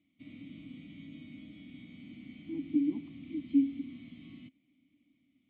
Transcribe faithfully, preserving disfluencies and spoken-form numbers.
Мотылек летит.